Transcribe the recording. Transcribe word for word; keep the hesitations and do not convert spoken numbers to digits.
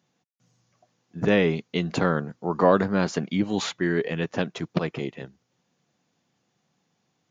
They, in turn, regard him as an evil spirit and attempt to placate him.